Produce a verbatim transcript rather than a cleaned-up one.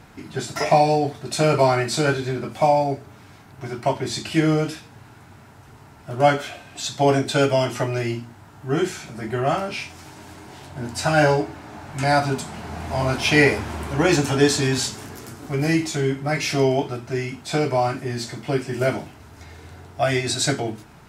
just a pole, the turbine inserted into the pole with it properly secured, a rope supporting the turbine from the roof of the garage, and a tail mounted on a chair. The reason for this is we need to make sure that the turbine is completely level. I use a simple